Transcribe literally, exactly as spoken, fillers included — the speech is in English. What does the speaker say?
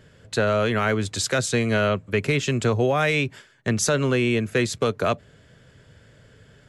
Uh, you know, I was discussing a vacation to Hawaii, and suddenly in Facebook up